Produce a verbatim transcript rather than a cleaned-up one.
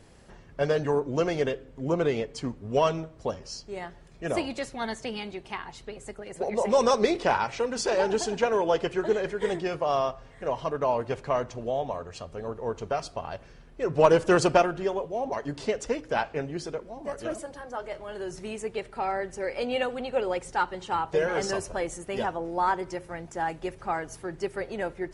and then you're limiting it, limiting it to one place. Yeah. You know. So you just want us to hand you cash, basically, is what well, you're saying? No, not me cash. I'm just saying, just in general, like if you're gonna if you're gonna give uh, you know a hundred dollar gift card to Walmart or something, or or to Best Buy. You know, what if there's a better deal at Walmart? You can't take that and use it at Walmart. That's why know? sometimes I'll get one of those Visa gift cards, or and you know when you go to like Stop and Shop and, and those places, they yeah. have a lot of different uh, gift cards for different. You know, if you're